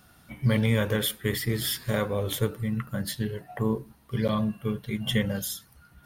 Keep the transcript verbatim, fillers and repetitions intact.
Many other species have also been considered to belong to the genus.